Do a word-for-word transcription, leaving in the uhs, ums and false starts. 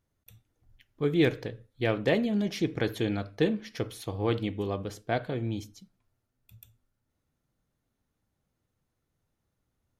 Повірте, я вдень і вночі працюю над тим, щоб сьогодні була безпека в місті.